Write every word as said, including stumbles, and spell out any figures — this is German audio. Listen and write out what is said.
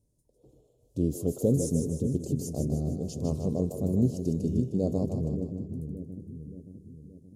Die Frequenzen und die Betriebseinnahmen entsprachen am Anfang nicht den gehegten Erwartungen.